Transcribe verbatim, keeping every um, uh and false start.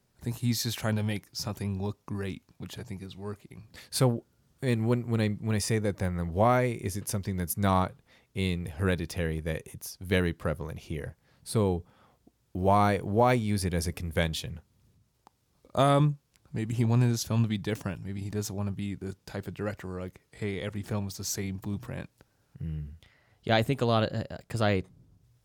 I think he's just trying to make something look great, which I think is working. So, and when when I when I say that, then, then why is it something that's not in Hereditary that it's very prevalent here? So, why why use it as a convention? Um, maybe he wanted his film to be different. Maybe he doesn't want to be the type of director where, like, hey, every film is the same blueprint. Mm. Yeah, I think a lot of because I